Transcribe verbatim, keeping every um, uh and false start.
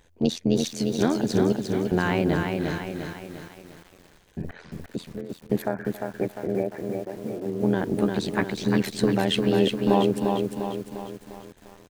Nicht, nicht, nicht, ne? Also nicht so nein, nein, nein, nein, nein. Ich will nicht einfach jetzt in den nächsten Monaten wirklich aktiv zum Beispiel morgens, morgens, morgens, morgens,